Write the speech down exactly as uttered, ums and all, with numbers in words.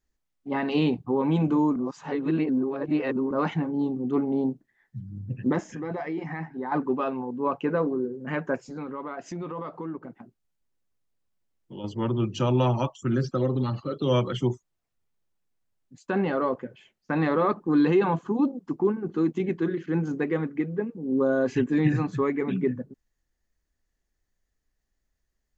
يعني ايه هو مين دول؟ بص هيقول لي اللي هو دي ادول، لو احنا مين ودول مين. بس بدأ ايه ها يعالجوا بقى الموضوع كده، والنهايه بتاعت السيزون الرابع، السيزون الرابع كله كان حلو. خلاص برضو ان شاء الله هحط في الليسته برضو مع اخواته وهبقى اشوف. مستني اراك يا باشا، مستني اراك، واللي هي المفروض تكون ت- تيجي تقول لي فريندز ده جامد جدا وستين ريزون سواي جامد جدا.